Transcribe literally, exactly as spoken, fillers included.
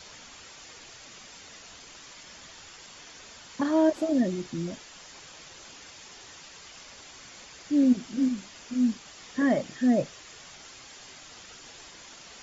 ああ、そうなんですね。うん、うん、うん。はい、はい。